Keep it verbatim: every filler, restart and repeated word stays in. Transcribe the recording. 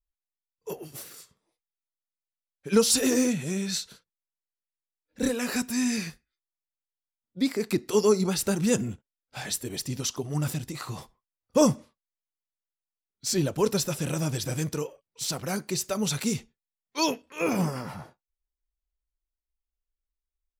Uf. Lo sé, es... Relájate. Dije que todo iba a estar bien. Este vestido es como un acertijo. ¡Oh! Si la puerta está cerrada desde adentro, sabrá que estamos aquí. ¡Oh!